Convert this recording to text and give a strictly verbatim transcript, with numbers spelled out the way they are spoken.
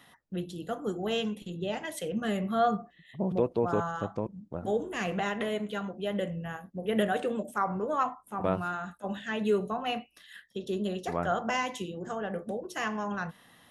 vì chị có người quen thì giá nó sẽ mềm hơn. Ồ, tốt Một tốt tốt rất uh, tốt. Vâng. bốn ngày ba đêm cho một gia đình, uh, một gia đình ở chung một phòng đúng không? Phòng Vâng. uh, phòng hai giường phải không em? Thì chị nghĩ chắc Vâng. cỡ ba triệu thôi là được bốn sao ngon lành.